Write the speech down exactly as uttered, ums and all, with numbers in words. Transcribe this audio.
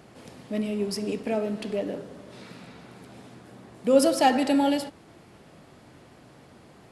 when you're using Ipravim together. Dose of salbutamol is